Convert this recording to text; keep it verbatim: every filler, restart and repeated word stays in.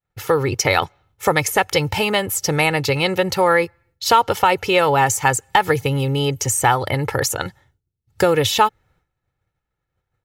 for retail. From accepting payments to managing inventory, Shopify P O S has everything you need to sell in person. Go to shop.